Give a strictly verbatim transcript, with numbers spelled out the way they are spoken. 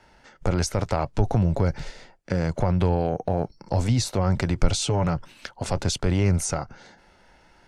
per le startup, o comunque eh, quando ho, ho visto anche di persona, ho fatto esperienza